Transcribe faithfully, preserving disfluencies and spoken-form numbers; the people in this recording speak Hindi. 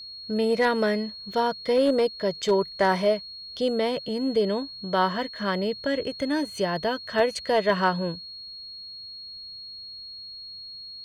मेरा मन वाकई में कचोटता है कि मैं इन दिनों बाहर खाने पर इतना ज्यादा खर्च कर रहा हूँ।